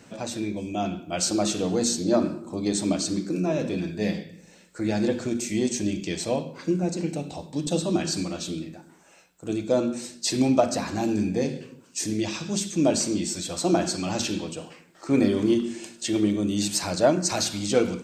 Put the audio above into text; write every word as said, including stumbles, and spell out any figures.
하시는 것만 말씀하시려고 했으면 거기에서 말씀이 끝나야 되는데 그게 아니라 그 뒤에 주님께서 한 가지를 더 덧붙여서 말씀을 하십니다. 그러니까 질문받지 않았는데 주님이 하고 싶은 말씀이 있으셔서 말씀을 하신 거죠. 그 내용이 지금 읽은 이십사 장 사십이 절부터